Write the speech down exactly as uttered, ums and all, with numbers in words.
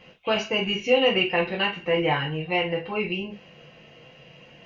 Questa edizione dei campionati italiani venne poi vinta